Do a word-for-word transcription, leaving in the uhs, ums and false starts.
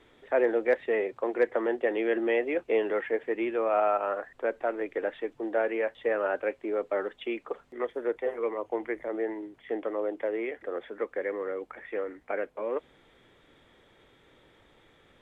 en lo que hace concretamente a nivel medio, en lo referido a tratar de que la secundaria sea más atractiva para los chicos. Nosotros tenemos como cumplir también ciento noventa días, nosotros queremos una educación para todos.